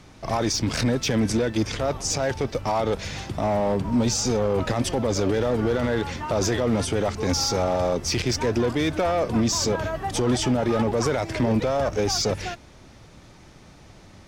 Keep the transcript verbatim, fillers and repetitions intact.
არის მხნეთ, შემიძლია გითხრათ, საერთოდ არ ის განწყობაზე ვერანაირ ზეგავლენას ვერ ახდენს ციხის კედლები და მის ბრძოლის უნარიანობაზე, რა თქმა უნდა, ეს